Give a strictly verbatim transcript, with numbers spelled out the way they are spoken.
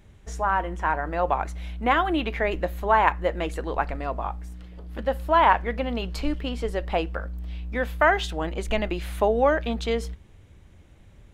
slide inside our mailbox. Now we need to create the flap that makes it look like a mailbox. For the flap, you're going to need two pieces of paper. Your first one is going to be four inches